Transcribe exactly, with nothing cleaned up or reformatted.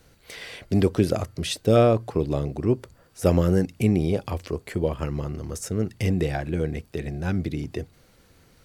bin dokuz yüz altmışta kurulan grup, zamanın en iyi Afro-Küba harmanlamasının en değerli örneklerinden biriydi.